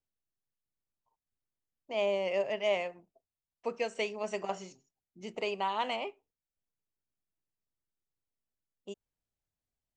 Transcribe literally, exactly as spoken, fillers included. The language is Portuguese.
É, eu- é, porque eu sei que você gosta de, de treinar, né?